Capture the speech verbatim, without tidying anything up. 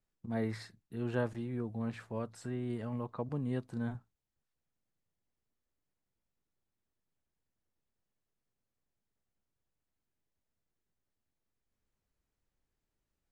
Mas eu já vi algumas fotos e é um local bonito, né?